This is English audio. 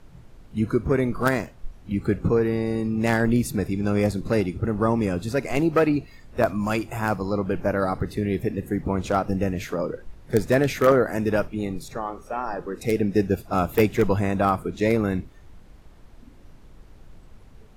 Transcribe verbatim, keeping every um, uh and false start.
You could put in Grant. You could put in Aaron Neesmith, even though he hasn't played. You could put in Romeo. Just like anybody that might have a little bit better opportunity of hitting a three-point shot than Dennis Schroeder. Because Dennis Schroeder ended up being strong side, where Tatum did the uh, fake dribble handoff with Jalen.